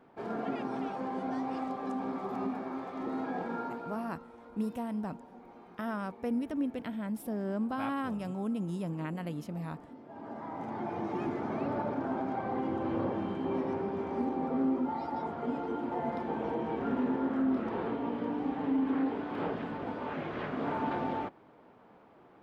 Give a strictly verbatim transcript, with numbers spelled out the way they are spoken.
ว่ามีการแบบอ่าเป็นวิตามินเป็นอาหารเสริมบ้างอย่างงู้นอย่างนี้อย่างนั้นอะไรอย่างนี้ใช่ไหมคะ